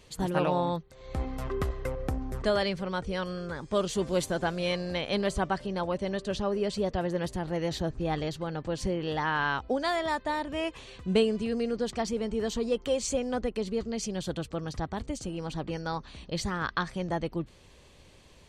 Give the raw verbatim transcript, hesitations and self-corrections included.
Hasta, Hasta luego. luego. Toda la información, por supuesto, también en nuestra página web, en nuestros audios y a través de nuestras redes sociales. Bueno, pues la una de la tarde, veintiún minutos, casi veintidós. Oye, que se note que es viernes y nosotros, por nuestra parte, seguimos abriendo esa agenda de cultura.